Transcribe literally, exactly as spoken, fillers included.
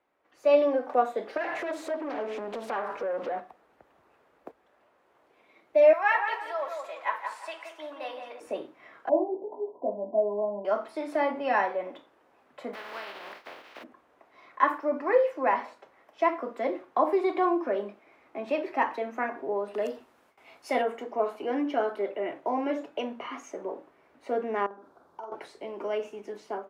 sailing across the treacherous southern ocean to South Georgia. They arrived exhausted after sixteen days at sea, only to discover they were on the opposite side of the island to the whaling station. After a brief rest, Shackleton, Officer Tom Crean, and ship's captain Frank Worsley set off to cross the uncharted and almost impassable southern Alps and glaciers of South